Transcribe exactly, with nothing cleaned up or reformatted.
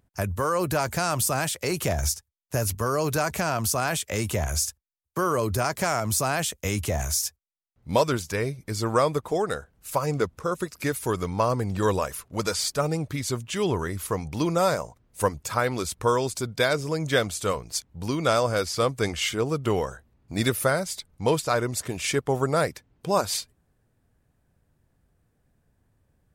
at burrow.com slash ACAST. That's burrow.com slash ACAST. burrow.com slash ACAST. Mother's Day is around the corner. Find the perfect gift for the mom in your life with a stunning piece of jewelry from Blue Nile. From timeless pearls to dazzling gemstones, Blue Nile has something she'll adore. Need it fast? Most items can ship overnight. Plus,